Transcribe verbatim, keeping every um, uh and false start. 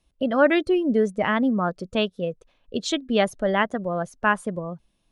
In order to induce the animal to take it, it should be as palatable as possible.